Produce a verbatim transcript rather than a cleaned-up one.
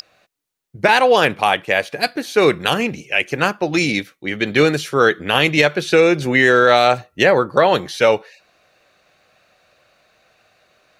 Battle Line Podcast, episode ninety. I cannot believe we've been doing this for ninety episodes. We're, uh, yeah, we're growing. So